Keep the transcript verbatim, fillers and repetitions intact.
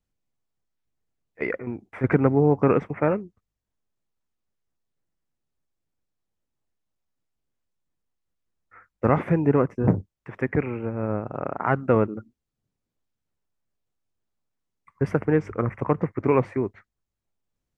يعني فاكر ان ابوه هو قرأ اسمه فعلا. ده راح فين دلوقتي ده تفتكر؟ آه، عدى ولا؟ لسه في ناس، انا افتكرته في بترول اسيوط.